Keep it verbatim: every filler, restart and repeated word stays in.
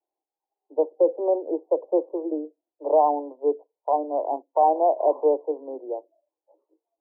The specimen is successively ground with finer and finer abrasive medium.